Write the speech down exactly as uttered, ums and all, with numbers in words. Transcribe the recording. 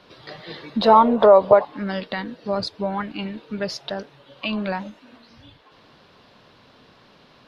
John Robert Milton was born in Bristol, England.